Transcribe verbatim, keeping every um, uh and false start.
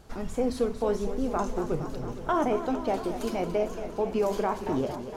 în sensul pozitiv al cuvântului. Are tot ceea ce ține de o biografie.